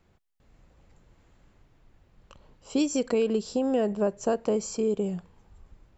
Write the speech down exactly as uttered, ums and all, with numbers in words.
физика или химия двадцатая серия